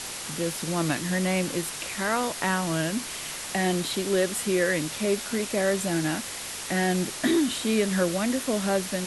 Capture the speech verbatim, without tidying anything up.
this woman. Her name is Carol Allen, and she lives here in Cave Creek, Arizona. And she and her wonderful husband